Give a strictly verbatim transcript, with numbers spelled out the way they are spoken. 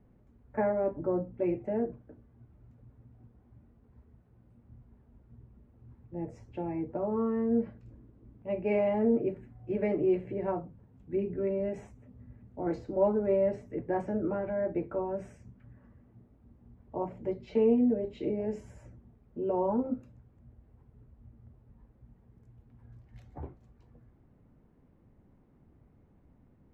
carrot gold plated. Let's try it on. Again, if even if you have big wrist or small wrist, it doesn't matter because of the chain, which is long.